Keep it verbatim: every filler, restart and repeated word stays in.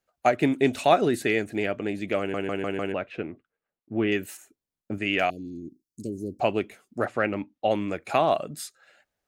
I can entirely see Anthony Albanese going in an election with the um, the Republic referendum on the cards.